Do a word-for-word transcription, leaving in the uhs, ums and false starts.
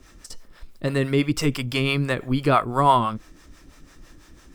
and then maybe take a game that we got wrong